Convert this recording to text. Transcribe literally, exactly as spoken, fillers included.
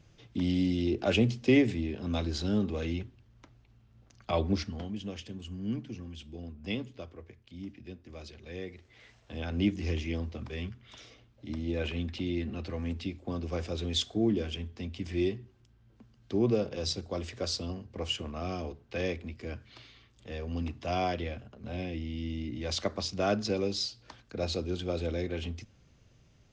E a gente teve, analisando aí alguns nomes, nós temos muitos nomes bons dentro da própria equipe, dentro de Várzea Alegre, né, a nível de região também. E a gente, naturalmente, quando vai fazer uma escolha, a gente tem que ver toda essa qualificação profissional, técnica, é, humanitária, né, e, e as capacidades, elas, graças a Deus, em Várzea Alegre, a gente